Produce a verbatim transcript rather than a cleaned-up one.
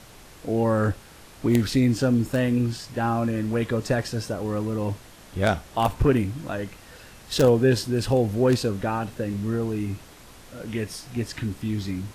or we've seen some things down in Waco, Texas that were a little yeah off-putting. Like, so this this whole voice of God thing really uh, gets gets confusing.